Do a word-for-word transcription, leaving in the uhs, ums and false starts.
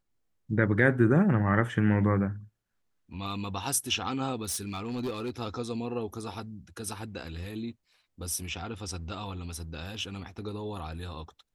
ده بجد؟ ده انا ما اعرفش الموضوع ده. ما ما بحثتش عنها، بس المعلومة دي قريتها كذا مرة وكذا حد كذا حد قالها لي، بس مش عارف اصدقها ولا ما اصدقهاش. انا محتاج ادور عليها اكتر.